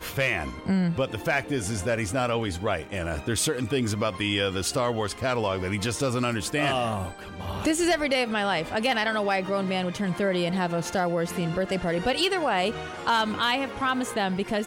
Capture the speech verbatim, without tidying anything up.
fan. Mm. But the fact is, is that he's not always right, Anna. There's certain things about the uh, the Star Wars catalog that he just doesn't understand. Oh, come on. This is every day of my life. Again, I don't know why a grown man would turn thirty and have a Star Wars themed birthday party. But either way, um, I have promised them, because